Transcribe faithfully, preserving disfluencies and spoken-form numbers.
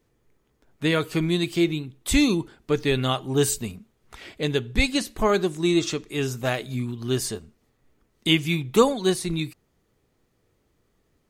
They are communicating to, but they're not listening. And the biggest part of leadership is that you listen. If you don't listen, you